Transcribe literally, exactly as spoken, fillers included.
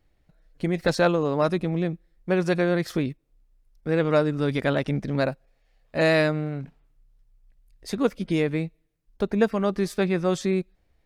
Κοιμήθηκα σε άλλο δωμάτιο και μου λέει: μέχρι τις δέκα η ώρα έχεις φύγει. Δεν έπρεπε να την δω και καλά εκείνη την ημέρα. Ε, σηκώθηκε και η Εύη. Το τηλέφωνο της το είχε δώσει